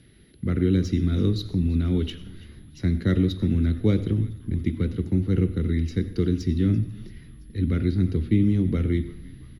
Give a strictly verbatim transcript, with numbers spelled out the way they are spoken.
Barrio La Cima dos, Comuna ocho, San Carlos, Comuna cuatro, veinticuatro con Ferrocarril, sector El Sillón, el barrio Santo Eufimio, barrio